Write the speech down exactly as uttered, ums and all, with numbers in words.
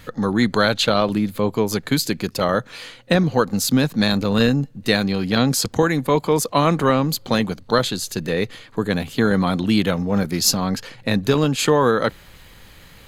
Marie Bradshaw, lead vocals, acoustic guitar. M. Horton Smith, mandolin. Daniel Young, supporting vocals on drums, playing with brushes today. We're going to hear him on lead on one of these songs. And Dylan Shorer,